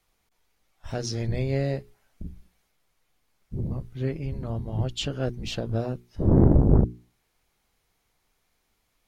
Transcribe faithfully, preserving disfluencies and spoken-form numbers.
هزینه مبر این نامه ها چقدر می شود؟